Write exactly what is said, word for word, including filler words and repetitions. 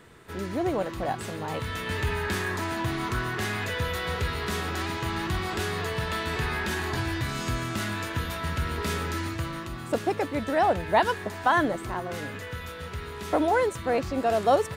You really want to put out some light. So pick up your drill and rev up the fun this Halloween. For more inspiration, go to Lowe's